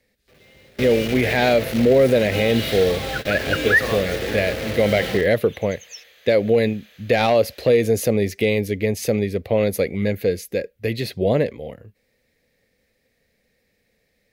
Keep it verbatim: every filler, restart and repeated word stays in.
you know, we have more than a handful at, at this point that, going back to your effort point, that when Dallas plays in some of these games against some of these opponents like Memphis, that they just want it more.